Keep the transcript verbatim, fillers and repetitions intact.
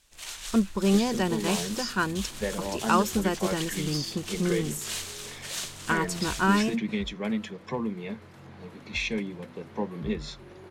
und bringe deine rechte Hand auf die Außenseite deines linken Knies. Atme ein